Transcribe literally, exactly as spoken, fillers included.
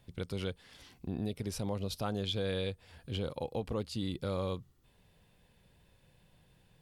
Pretože niekedy sa možno stane, že, že oproti uh,